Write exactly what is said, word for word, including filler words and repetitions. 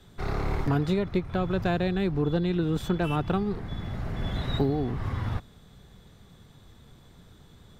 మంచిగా టిక్ టాప్లో తయారైన ఈ బురద నీళ్ళు చూస్తుంటే మాత్రం ఓ